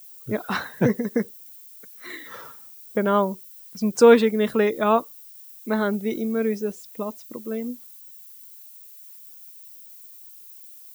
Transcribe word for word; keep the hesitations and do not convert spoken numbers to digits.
Ja. Genau. Also und so ist irgendwie ein bisschen, ja, wir haben wie immer unser Platzproblem.